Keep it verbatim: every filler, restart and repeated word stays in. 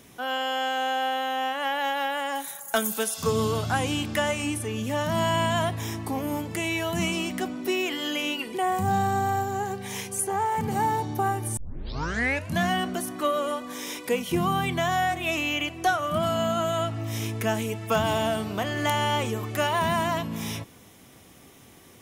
Ang Pasko ay kay saya kung kayo'y kapiling lang. Sana pag na Pasko kayo'y naririto, kahit pa malayo ka.